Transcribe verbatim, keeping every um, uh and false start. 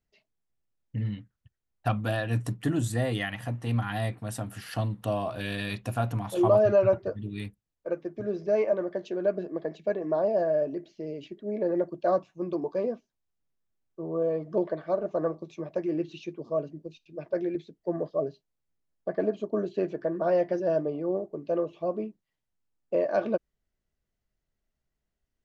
مم. طب رتبت له ازاي؟ يعني خدت ايه معاك مثلا في الشنطة؟ اه، اتفقت مع اصحابك والله انا مثلا رتب تعملوا ايه؟ رتبت له ازاي. انا ما كانش بلبس ما كانش فارق معايا لبس شتوي، لان انا كنت قاعد في فندق مكيف والجو كان حر، فانا ما كنتش محتاج للبس الشتوي خالص، ما كنتش محتاج للبس بكم خالص. فكان لبسه كله صيفي. كان معايا كذا مايو، كنت انا واصحابي. آه، اغلب